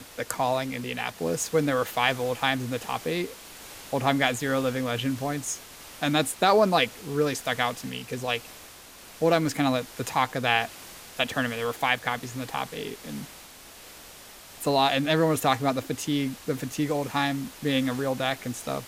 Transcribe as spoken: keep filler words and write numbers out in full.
the Calling Indianapolis when there were five Oldheims in the top eight. Oldheim got zero Living Legend points. And that's that one like really stuck out to me because like Oldheim was kind of like the talk of that that tournament. There were five copies in the top eight, and it's a lot. And everyone was talking about the fatigue, the fatigue Oldheim being a real deck and stuff.